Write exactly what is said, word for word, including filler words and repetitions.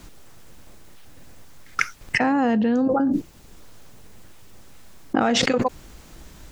Caramba. Eu acho que eu vou